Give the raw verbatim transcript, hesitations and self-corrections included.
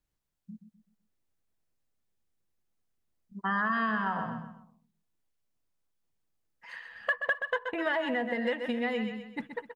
Wow. Imagínate el delfín ahí.